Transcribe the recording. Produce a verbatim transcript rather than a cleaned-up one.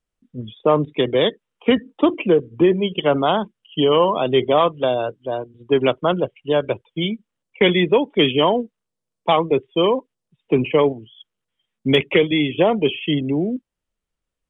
du Centre du Québec, tu sais, tout le dénigrement qu'il y a à l'égard de la, de la, du développement de la filière batterie, que les autres régions parlent de ça, c'est une chose. Mais que les gens de chez nous